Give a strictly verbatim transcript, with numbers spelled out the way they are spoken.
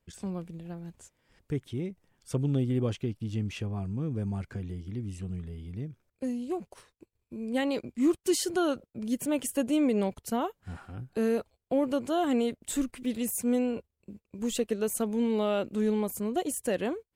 Olabilir, evet. Peki sabunla ilgili başka ekleyeceğim bir şey var mı ve marka ile ilgili, vizyonu ile ilgili? Ee, yok. Yani yurt dışı da gitmek istediğim bir nokta. Ee, orada da hani Türk bir ismin bu şekilde sabunla duyulmasını da isterim.